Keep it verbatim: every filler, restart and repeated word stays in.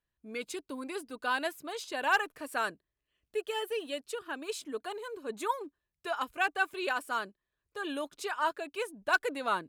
مےٚ چھ تہنٛدس دکانس منٛز شرارت کھسان تکیاز ییٚتہ چھ ہمیشہٕ لوٗکن ہنٛد ہجوم تہٕ افراتفری آسان، تہٕ لوٗکھ چھ اکھ أکس دکہٕ دوان۔